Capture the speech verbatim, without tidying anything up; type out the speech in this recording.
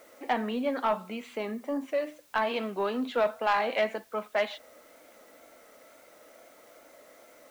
A million of these sentences I am going to apply as a professional